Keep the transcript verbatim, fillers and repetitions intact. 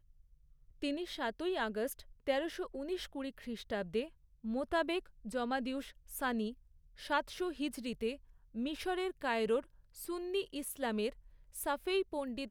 তিনি সাতই আগস্ট তেরোশো ঊনিশ কুড়ি খ্রিষ্টাব্দে মোতাবেক জমাদিউস সানি সাতশো হিজরিতে মিশরের কায়রোর সুন্নি ইসলামের শাফেঈ পণ্ডিত